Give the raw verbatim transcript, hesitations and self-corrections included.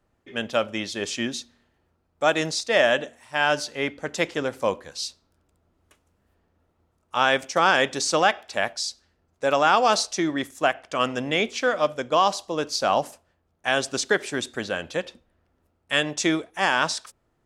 treatment of these issues, but instead has a particular focus. I've tried to select texts that allow us to reflect on the nature of the gospel itself as the Scriptures present it, and to ask